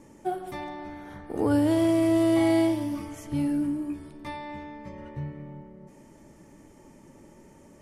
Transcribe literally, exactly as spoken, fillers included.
with you.